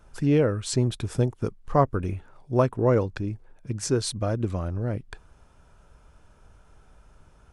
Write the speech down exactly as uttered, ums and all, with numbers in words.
Thiers seems to think that property, like royalty, exists by divine right.